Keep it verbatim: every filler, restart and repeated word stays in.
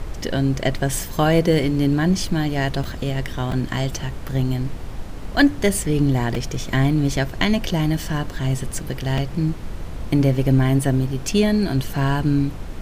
und etwas Freude in den manchmal ja doch eher grauen Alltag bringen. Und deswegen lade ich dich ein, mich auf eine kleine Farbreise zu begleiten, in der wir gemeinsam meditieren und Farben